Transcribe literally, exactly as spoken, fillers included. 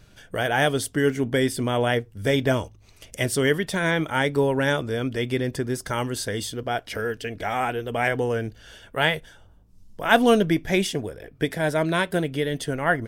right? I have a spiritual base in my life. They don't. And so every time I go around them, they get into this conversation about church and God and the Bible and right. Well, I've learned to be patient with it because I'm not going to get into an argument.